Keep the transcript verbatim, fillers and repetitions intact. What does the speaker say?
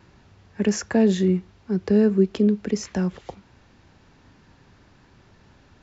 расскажи а то я выкину приставку